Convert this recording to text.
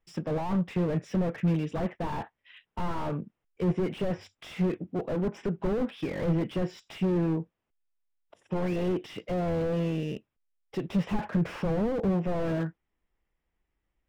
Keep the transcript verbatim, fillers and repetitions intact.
to belong to and similar communities like that. Um, is it just to, what's the goal here? Is it just to create a, to just have control over